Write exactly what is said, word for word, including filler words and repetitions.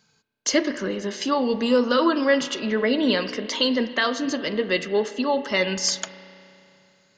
Typically, the fuel will be a low-enriched uranium contained in thousands of individual fuel pins.